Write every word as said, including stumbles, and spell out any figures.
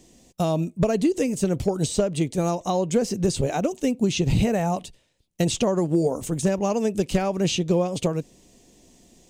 Um, but I do think it's an important subject, and I'll, I'll address it this way. I don't think we should head out and start a war. For example, I don't think the Calvinists should go out and start a